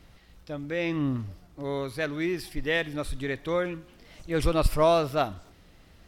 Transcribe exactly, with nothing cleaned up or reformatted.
também o Zé Luiz Fidelis, nosso diretor, e o Jonas Froza,